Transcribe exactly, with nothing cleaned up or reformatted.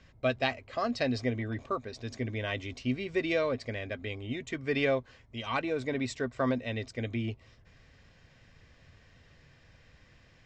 but that content is going to be repurposed. It's going to be an I G T V video. It's going to end up being a YouTube video. The audio is going to be stripped from it, and it's going to be